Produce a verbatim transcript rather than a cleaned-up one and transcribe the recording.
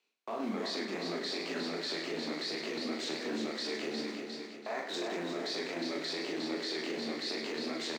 Mexicans, Mexicans, Mexicans, Mexicans, Mexicans, Mexicans, Mexicans, Mexicans, Mexicans, Mexicans, Mexicans, Mexicans, Mexicans.